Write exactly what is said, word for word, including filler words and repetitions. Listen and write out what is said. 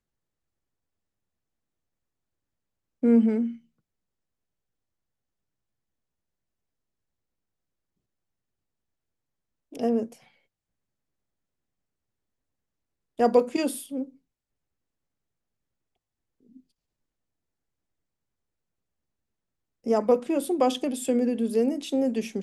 Hı hı. Evet. Ya bakıyorsun. Ya bakıyorsun başka bir sömürü düzeninin içine düşmüş.